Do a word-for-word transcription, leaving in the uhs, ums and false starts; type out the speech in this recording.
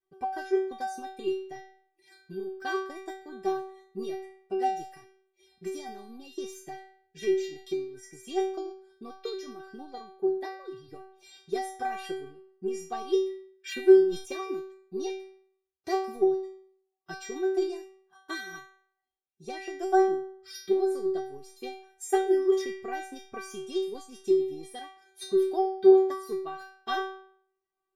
Покажи, куда смотреть-то. Ну как это куда? Нет, погоди-ка. Где она у меня есть-то? Женщина кинулась к зеркалу, но тут же махнула рукой. Да ну ее. Я спрашиваю, не сборит? Швы не тянут? Нет? Так вот, о чем это я? Ага, я же говорю, что за удовольствие. Самый лучший праздник просидеть возле телевизора с куском торта в зубах, а?